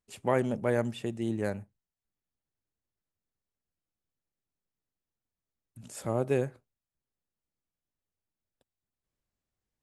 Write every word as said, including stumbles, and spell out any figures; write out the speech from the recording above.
Hiç bay, bayan bir şey değil yani. Sade.